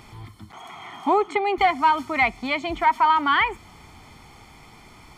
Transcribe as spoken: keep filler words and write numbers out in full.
Último intervalo por aqui, a gente vai falar mais